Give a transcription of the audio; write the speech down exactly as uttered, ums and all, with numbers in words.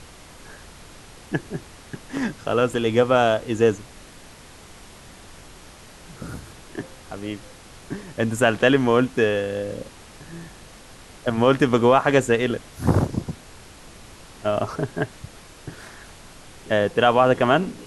خلاص الإجابة إزازة. حبيبي. أنت سألتني لما قلت اما قلت يبقى جواها حاجة سائلة. اه. آه، تلعب واحدة كمان.